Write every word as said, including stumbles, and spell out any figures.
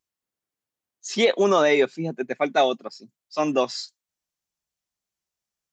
Sí, es uno de ellos, fíjate, te falta otro, sí. Son dos.